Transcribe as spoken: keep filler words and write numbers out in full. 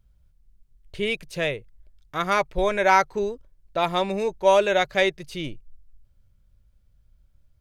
ठीक छै, अहाँ फोन राखू तऽ हमहुँ कॉल रखैत छी।